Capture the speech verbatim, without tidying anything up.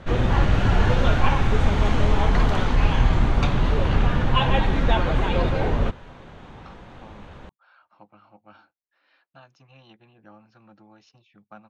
好吧，好吧，那今天也跟你聊了这么多兴趣有关的